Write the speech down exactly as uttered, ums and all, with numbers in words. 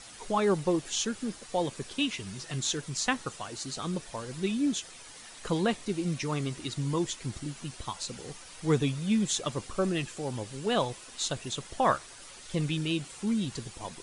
require both certain qualifications and certain sacrifices on the part of the user. Collective enjoyment is most completely possible where the use of a permanent form of wealth, such as a park, can be made free to the public.